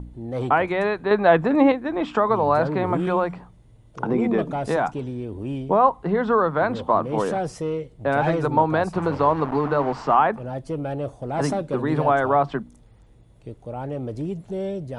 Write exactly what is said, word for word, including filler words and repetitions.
नहीं I get it. Didn't I didn't he didn't he struggle the last game? I feel like. I think he did. Yeah. Well, here's a revenge spot for you. And I think the momentum is on the Blue Devils side. I think the reason why I rostered